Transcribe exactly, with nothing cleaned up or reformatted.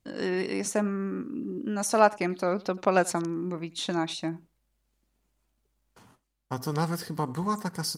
jestem nastolatkiem, to, to polecam mówić trzynaście. A to nawet chyba była taka